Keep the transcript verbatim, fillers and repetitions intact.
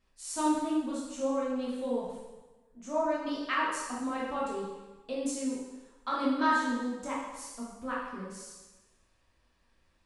Something was drawing me forth, drawing me out of my body into unimaginable depths of blackness.